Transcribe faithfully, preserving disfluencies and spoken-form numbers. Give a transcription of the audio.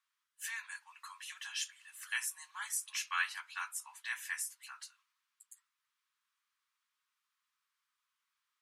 Filme und Computerspiele fressen den meisten Speicherplatz auf der Festplatte.